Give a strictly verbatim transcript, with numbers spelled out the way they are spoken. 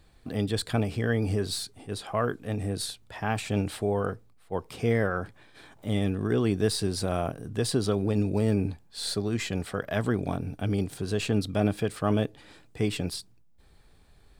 and just kind of hearing his his heart and his passion for for care. And really, this is a, this is a win-win solution for everyone. I mean, physicians benefit from it, patients